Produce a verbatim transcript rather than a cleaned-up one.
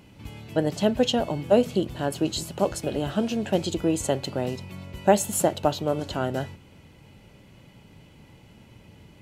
When the temperature on both heat pads reaches approximately one hundred twenty degrees centigrade, press the set button on the timer.